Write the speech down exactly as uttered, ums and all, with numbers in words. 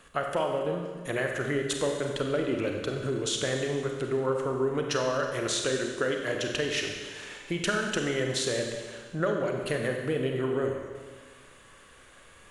I followed him, and after he had spoken to Lady Linton, who was standing with the door of her room ajar in a state of great agitation, he turned to me and said, "No one can have been in your room."